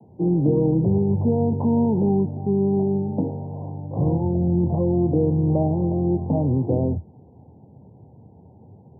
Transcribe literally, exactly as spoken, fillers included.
有一个故事，偷偷地埋藏在